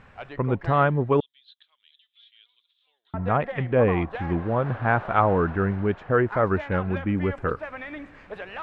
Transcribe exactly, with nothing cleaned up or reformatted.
From the time of Willoughby's coming, night and day to the one half hour during which Harry Feversham would be with her.